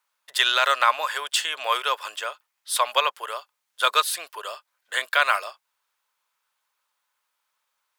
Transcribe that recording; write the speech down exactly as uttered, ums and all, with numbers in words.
ଜିଲ୍ଲାର ନାମ ହେଉଛି ମୟୂରଭଞ୍ଜ, ସମ୍ବଲପୁର, ଜଗତସିଂହପୁର, ଢେଙ୍କାନାଳ।